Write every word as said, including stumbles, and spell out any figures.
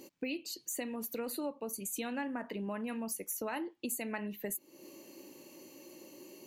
Rich se mostró su oposición al matrimonio homosexual y se manifestó